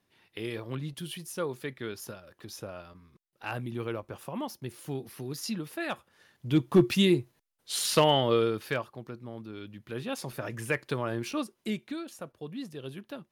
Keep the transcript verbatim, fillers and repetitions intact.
Et on lie tout de suite ça au fait que ça, que ça a amélioré leur performance, mais il faut, faut aussi le faire. De copier sans euh, faire complètement de, du plagiat, sans faire exactement la même chose, et que ça produise des résultats.